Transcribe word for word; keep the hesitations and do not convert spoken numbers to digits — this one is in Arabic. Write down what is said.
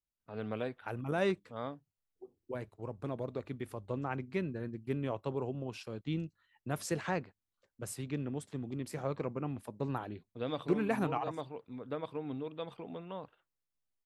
عن الملائكة. على الملائكه. اه. و- وربنا برضو اكيد بيفضلنا عن الجن، لان الجن يعتبر هم والشياطين نفس الحاجه، بس في جن مسلم وجن مسيحي، ولكن ربنا مفضلنا عليهم. وده مخلوق دول من اللي احنا نور، ده نعرفهم. مخلوق ده مخلوق من نور، ده مخلوق من نار.